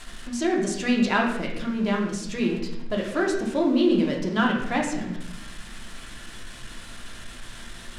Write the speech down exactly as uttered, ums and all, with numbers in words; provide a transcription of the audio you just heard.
observed the strange outfit coming down the street, but at first the full meaning of it did not impress him.